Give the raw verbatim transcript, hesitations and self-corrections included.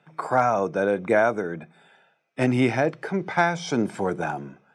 crowd that had gathered, and he had compassion for them